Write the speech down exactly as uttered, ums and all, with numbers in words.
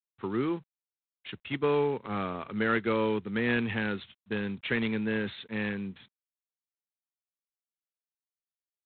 Peru. Shipibo uh, Amerigo, the man has been training in this, and